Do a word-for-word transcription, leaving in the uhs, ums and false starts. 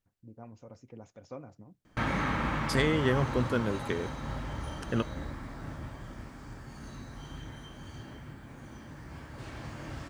digamos, ahora sí que las personas, ¿no? Sí, llega un punto en el que en lo...